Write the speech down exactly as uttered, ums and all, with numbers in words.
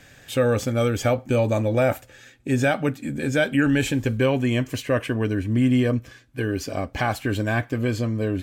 Soros and others helped build on the left. Is that what is that your mission, to build the infrastructure where there's media, there's uh, pastors and activism, there's